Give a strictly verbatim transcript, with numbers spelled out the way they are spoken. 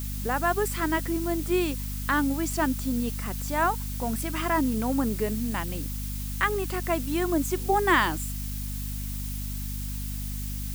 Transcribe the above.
माब्लाबाबो सानाखैमोन दि आं विश्रानथिनि खाथियाव गंसे भारानि न' मोनगोन होन्नानै। आंनि थाखाय बेयो मोनसे ब'नास!